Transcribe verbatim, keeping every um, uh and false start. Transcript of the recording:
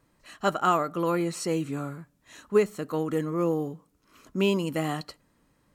of our glorious Savior with the golden rule, meaning that